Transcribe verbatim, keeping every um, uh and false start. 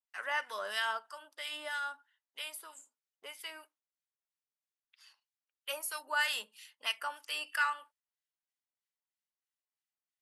tạo ra bởi uh, công ty uh, Denso, Denso, Densoway là công ty con